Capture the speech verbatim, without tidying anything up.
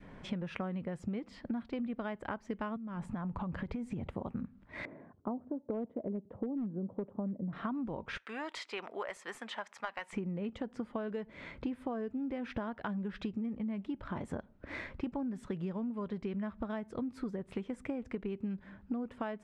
Beschleunigers mit, nachdem die bereits absehbaren Maßnahmen konkretisiert wurden. Auch das deutsche Elektronensynchrotron in Hamburg spürt dem U S-Wissenschaftsmagazin Nature zufolge die Folgen der stark angestiegenen Energiepreise. Die Bundesregierung wurde demnach bereits um zusätzliches Geld gebeten, notfalls